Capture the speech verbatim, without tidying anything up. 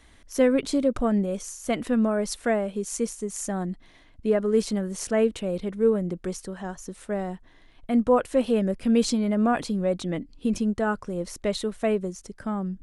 Sir Richard upon this sent for Maurice Frere, his sister's son. The abolition of the slave trade had ruined the Bristol house of Frere, and bought for him a commission in a marching regiment, hinting darkly of special favours to come.